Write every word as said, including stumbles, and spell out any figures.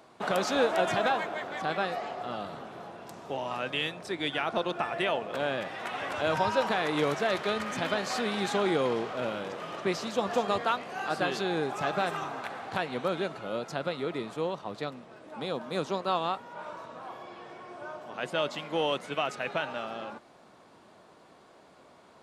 可是呃，裁判裁判呃，哇，连这个牙套都打掉了。对，呃，黄胜凯有在跟裁判示意说有呃被膝撞撞到裆啊，但是裁判看有没有认可，裁判有点说好像没有没有撞到啊。还是要经过执法裁判呢。